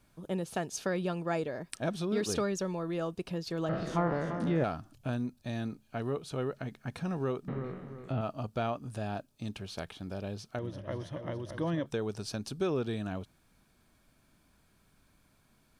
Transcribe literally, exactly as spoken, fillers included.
in a sense, for a young writer. Absolutely. Your stories are more real because you're like harder. Yeah. And and I wrote, so I, I, I kind of wrote uh, about that intersection. That as I was I was I was going up there with a sensibility, and I was